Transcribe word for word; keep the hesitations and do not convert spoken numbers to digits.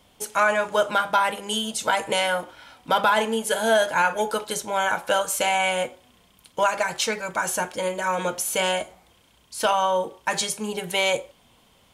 honor what my body needs right now. My body needs a hug. I woke up this morning, I felt sad, or I got triggered by something and now I'm upset. So I just need a vent.